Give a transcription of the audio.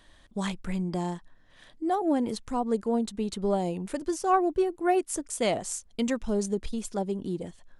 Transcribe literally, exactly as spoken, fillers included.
Why, Brenda, no one is probably going to be to blame, for the bazaar will be a great success, interposed the peace-loving Edith.